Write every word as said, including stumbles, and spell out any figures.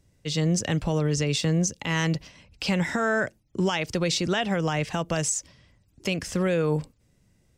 visions and polarizations? And can her life, the way she led her life, help us think through